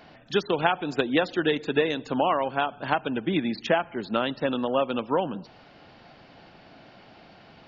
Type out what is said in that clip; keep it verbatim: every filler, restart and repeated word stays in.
It just so happens that yesterday, today, and tomorrow ha- happen to be these chapters, nine, ten, and eleven of Romans.